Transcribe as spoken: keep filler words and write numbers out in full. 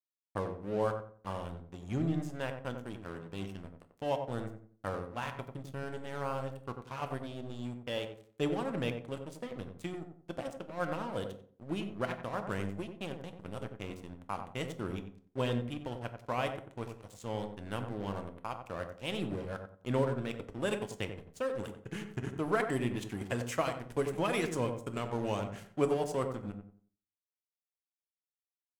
her war on the unions in that country, her invasion of the Falklands, her lack of concern in their eyes for poverty in the U K. They wanted to make a political statement. To the best of our knowledge, we racked our brains. We can't think of another case in pop history when people have tried to push a song to number one on the pop chart anywhere in order to make a political statement. Certainly, the record industry has tried to push plenty of songs to number one with all sorts of